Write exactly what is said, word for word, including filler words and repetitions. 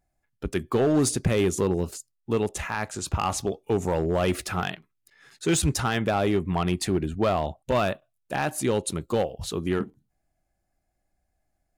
But the goal is to pay as little as little tax as possible over a lifetime. So there's some time value of money to it as well, but that's the ultimate goal. So your